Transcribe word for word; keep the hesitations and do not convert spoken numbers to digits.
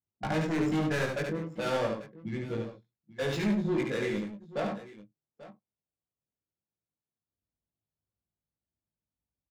احمد ياسين ده فاكره؟ اه بالظبط. كان شريف دسوقي تقريبا صح؟